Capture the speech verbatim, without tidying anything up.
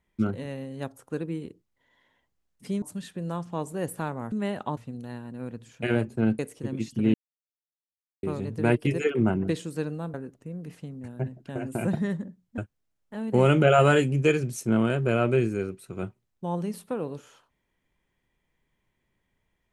Evet. e, yaptıkları bir film. altmış binden fazla eser var ve alt filmde, yani öyle düşün. Evet, evet. Çok Etkilemişti beni. etkileyici. Böyle direkt Belki gidip izlerim ben de. beş üzerinden verdiğim bir film yani kendisi. Öyle. Umarım beraber gideriz bir sinemaya. Beraber izleriz bu sefer. Vallahi süper olur.